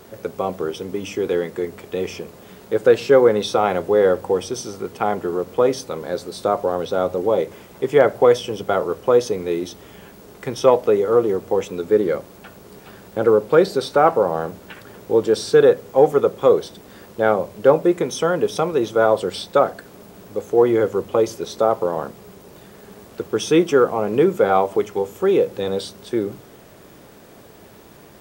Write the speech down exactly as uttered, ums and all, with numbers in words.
at the bumpers and be sure they're in good condition. If they show any sign of wear, of course, this is the time to replace them as the stopper arm is out of the way. If you have questions about replacing these, consult the earlier portion of the video. Now, to replace the stopper arm, we'll just sit it over the post. Now, don't be concerned if some of these valves are stuck before you have replaced the stopper arm. The procedure on a new valve, which will free it then, is to